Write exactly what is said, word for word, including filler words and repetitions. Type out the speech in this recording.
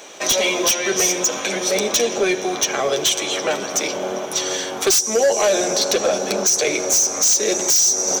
Change remains a major global challenge for humanity. For small island developing states, S I Ds